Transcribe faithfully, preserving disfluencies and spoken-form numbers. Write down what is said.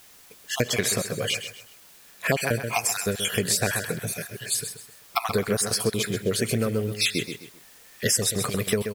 شاید چهل ساله باشه. هرچند حدسش خیلی سخت به نظر میرسه. اما داگلاس از خودش میپرسه که نام اون چیه. احساس میکنه که